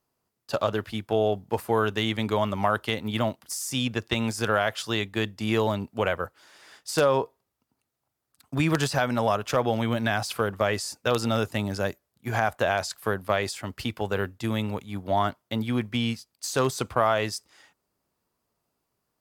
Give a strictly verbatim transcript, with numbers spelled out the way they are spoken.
to other people before they even go on the market, and you don't see the things that are actually a good deal and whatever. So we were just having a lot of trouble, and we went and asked for advice. That was another thing, is I you have to ask for advice from people that are doing what you want, and you would be so surprised